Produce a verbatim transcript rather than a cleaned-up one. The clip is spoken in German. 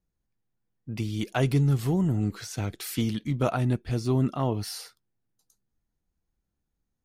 Die eigene Wohnung sagt viel über eine Person aus.